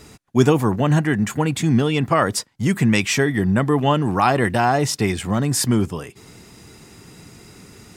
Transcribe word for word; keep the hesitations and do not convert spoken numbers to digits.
With over one hundred twenty-two million parts, you can make sure your number one ride or die stays running smoothly.